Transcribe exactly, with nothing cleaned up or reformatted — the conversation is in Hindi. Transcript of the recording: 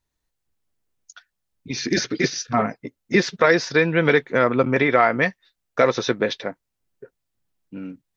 इस इस इस हाँ, इस प्राइस रेंज में मेरे अ, मतलब मेरी राय में कर्व सबसे बेस्ट है। हम्म।